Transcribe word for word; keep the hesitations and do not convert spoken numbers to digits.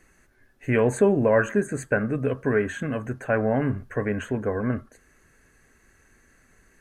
He also largely suspended the operation of the Taiwan provincial government.